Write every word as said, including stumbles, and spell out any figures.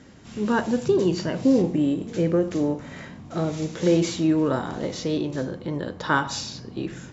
but the thing is like who will be able to uh replace you lah let's say in the in the task if